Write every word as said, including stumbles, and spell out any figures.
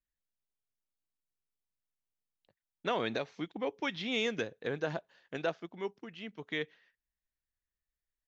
Não, eu ainda fui com o meu pudim ainda. Eu ainda, eu ainda fui com o meu pudim, porque